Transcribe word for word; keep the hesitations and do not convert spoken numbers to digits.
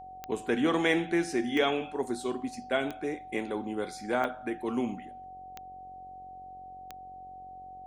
Posteriormente sería un profesor visitante en la Universidad de Columbia.